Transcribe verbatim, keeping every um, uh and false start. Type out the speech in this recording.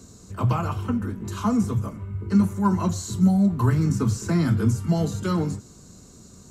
About a hundred tons of them, in the form of small grains of sand and small stones